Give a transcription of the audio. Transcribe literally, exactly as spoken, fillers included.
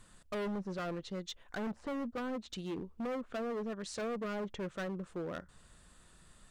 "Oh, Missus Armitage, I am so obliged to you. No fellow was ever so obliged to a friend before."